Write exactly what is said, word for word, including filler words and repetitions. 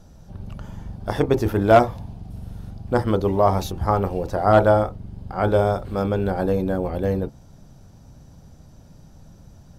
أحبتي في الله، نحمد الله سبحانه وتعالى على ما من علينا وعلينا